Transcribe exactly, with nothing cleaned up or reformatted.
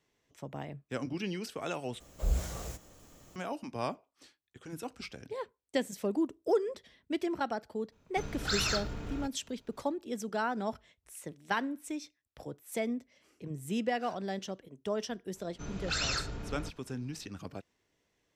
vorbei. Ja, und gute News für alle auch aus. Haben wir auch ein paar. Ihr könnt jetzt auch bestellen. Ja, das ist voll gut. Und mit dem Rabattcode Nettgeflüster, wie man es spricht, bekommt ihr sogar noch zwanzig Prozent im Seeberger Onlineshop in Deutschland, Österreich und der Schweiz. zwanzig Prozent Nüsschenrabatt.